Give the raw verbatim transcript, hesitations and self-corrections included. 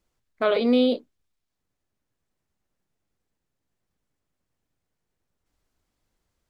Kalau ini